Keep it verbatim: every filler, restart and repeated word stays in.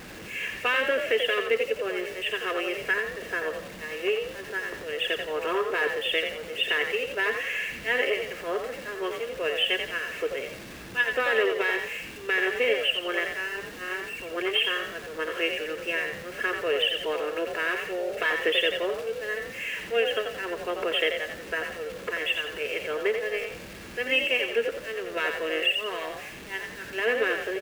فردا سه‌شنبه دیگه با نزدیک هوای سرد به سواحل دریایی پس از بارش باران، وزش باد شدید و در ارتفاعات سواحل بارش محسوبه. فردا علاوه بر مناطق شمال غرب و شمال شرق و دامنه‌های جنوبی البرز هم بارش باران و برف و وزش باد می‌برند. بارش‌ها کماکان با شدت در روز پنجشنبه ادامه داره. ضمن اینکه امروز علاوه بر بارش‌ها در اغلب مناطق